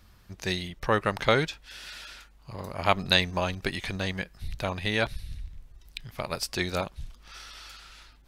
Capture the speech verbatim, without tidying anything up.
the program code. I haven't named mine, but you can name it down here. In fact, let's do that.